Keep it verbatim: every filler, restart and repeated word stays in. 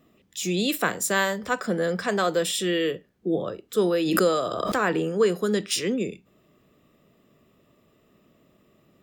举一反三，他可能看到的是我作为一个大龄未婚的直女。